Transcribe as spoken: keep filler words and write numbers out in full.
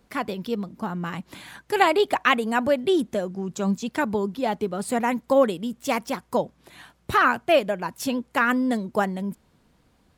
打电去问看卖。过来你甲阿玲啊买立德牛酱汁较无记啊，对无？所以咱鼓励你食食够，拍底就六千加两罐两。